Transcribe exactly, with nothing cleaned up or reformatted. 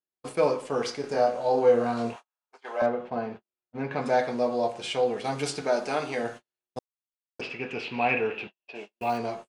fill it first, get that all the way around with your rabbet plane, and then come back and level off the shoulders. I'm just about done here to get this miter to, to line up